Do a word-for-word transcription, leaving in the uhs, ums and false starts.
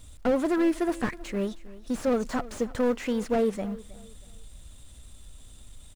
Over the roof of the factory, he saw the tops of tall trees waving.